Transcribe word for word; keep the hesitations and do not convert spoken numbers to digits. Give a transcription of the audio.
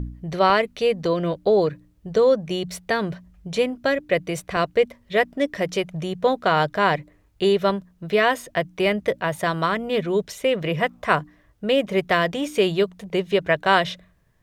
द्वार के दोनों ओर, दो दीपस्तंभ, जिन पर प्रतिस्थापित रत्नखचित दीपों का आकार, एवं व्यास अत्यंत असामान्य रूप से वृहत था, में धृतादि से युक्त दिव्य प्रकाश,